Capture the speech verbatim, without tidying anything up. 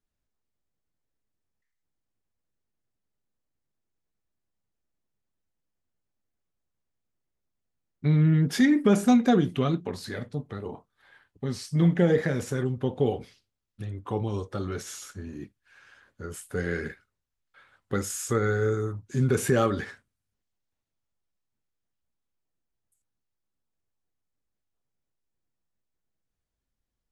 Mm, sí, bastante habitual, por cierto, pero pues nunca deja de ser un poco incómodo, tal vez, y este, pues eh, indeseable.